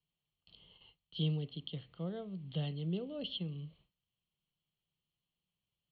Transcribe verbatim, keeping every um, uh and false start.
тимати киркоров даня милохин